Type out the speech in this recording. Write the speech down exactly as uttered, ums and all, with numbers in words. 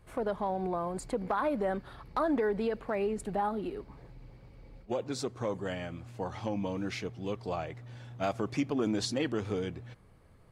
for the home loans to buy them under the appraised value. What does a program for home ownership look like uh, for people in this neighborhood